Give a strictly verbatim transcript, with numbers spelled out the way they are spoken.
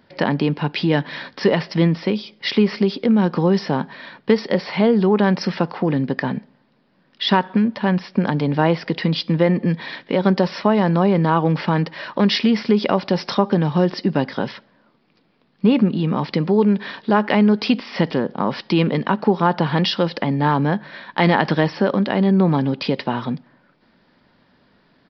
an dem Papier, zuerst winzig, schließlich immer größer, bis es hell lodernd zu verkohlen begann. Schatten tanzten an den weiß getünchten Wänden, während das Feuer neue Nahrung fand und schließlich auf das trockene Holz übergriff. Neben ihm auf dem Boden lag ein Notizzettel, auf dem in akkurater Handschrift ein Name, eine Adresse und eine Nummer notiert waren.